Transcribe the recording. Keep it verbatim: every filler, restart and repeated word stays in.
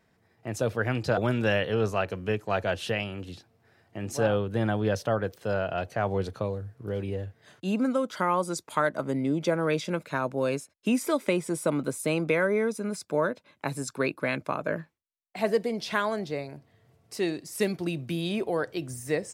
And so for him to win that, it was like a big, like a change. And so wow. then uh, we started the uh, Cowboys of Color rodeo. Even though Charles is part of a new generation of cowboys, he still faces some of the same barriers in the sport as his great-grandfather. Has it been challenging to simply be or exist